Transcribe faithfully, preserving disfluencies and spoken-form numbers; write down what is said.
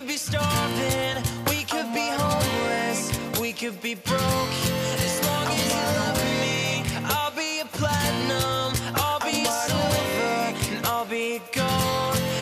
Be starving, we could be homeless, we could be broke. As long as you love me, I'll be a platinum, I'll be a silver, and I'll be a gold.